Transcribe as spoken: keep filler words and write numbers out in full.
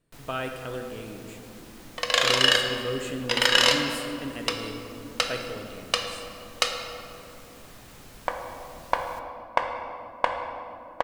by Keller Gage. Today's devotion was produced and edited by Keller Gage.